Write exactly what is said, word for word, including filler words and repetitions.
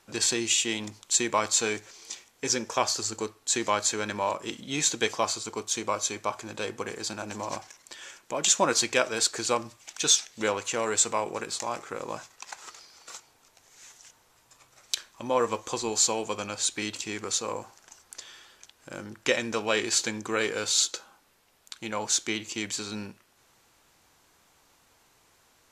the C Sheen two by two isn't classed as a good two by two anymore. It used to be classed as a good two by two back in the day, but it isn't anymore. But I just wanted to get this because I'm just really curious about what it's like, really. I'm more of a puzzle solver than a speed cuber, so um, getting the latest and greatest, you know, speed cubes isn't